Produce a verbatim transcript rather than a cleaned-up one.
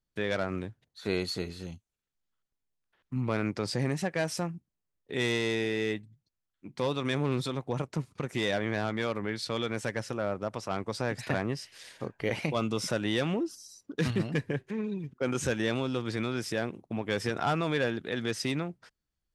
de grande. Sí, sí, sí. Bueno, entonces en esa casa eh, todos dormíamos en un solo cuarto porque a mí me daba miedo dormir solo en esa casa, la verdad, pasaban cosas extrañas. Ok. Cuando salíamos, Ujú. cuando salíamos los vecinos decían, como que decían, ah, no, mira, el, el vecino.